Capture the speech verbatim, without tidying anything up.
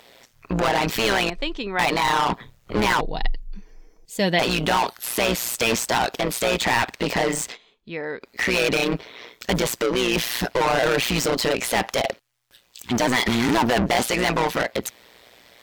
what I'm feeling and thinking right now, now what? So that you don't stay, stay stuck and stay trapped because you're creating a disbelief or a refusal to accept it. It doesn't, it's not the best example for, it's